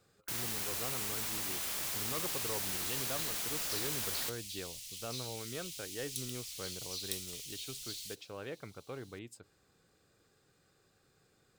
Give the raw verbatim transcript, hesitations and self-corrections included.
на глаза на многие вещи. Немного подробнее. Я недавно открыл свое небольшое дело. С данного момента я изменил свое мировоззрение. Я чувствую себя человеком, который боится